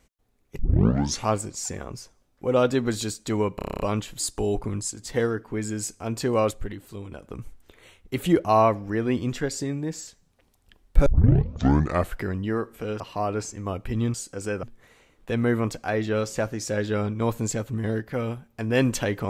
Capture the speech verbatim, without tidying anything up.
It's as hard as it sounds. What I did was just do a bunch of Sporcle and Statera quizzes until I was pretty fluent at them. If you are really interested in this, Africa and Europe first, the hardest in my opinion, as they're then move on to Asia, Southeast Asia, North and South America, and then take on